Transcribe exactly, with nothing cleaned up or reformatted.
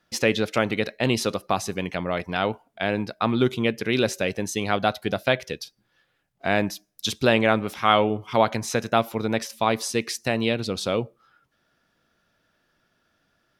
stages of trying to get any sort of passive income right now. And I'm looking at real estate and seeing how that could affect it. And just playing around with how, how I can set it up for the next five, six, ten years or so.